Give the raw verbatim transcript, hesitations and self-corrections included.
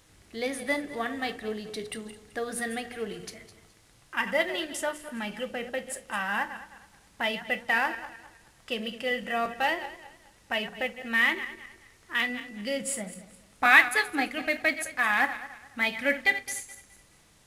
less than one microliter to one thousand microliter. Other names of micropipettes are pipettor, chemical dropper, pipette man and Gilson. Parts of micropipettes are microtips,